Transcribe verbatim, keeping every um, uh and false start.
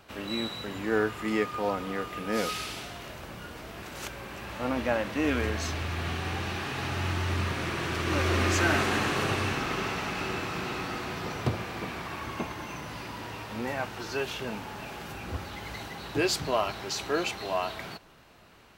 for you for your vehicle and your canoe. What I'm gonna do is look this up. And now position this block, this first block,